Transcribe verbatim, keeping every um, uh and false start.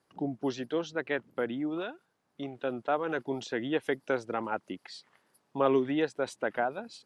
Compositors d'aquest període intentaven aconseguir efectes dramàtics, melodies destacades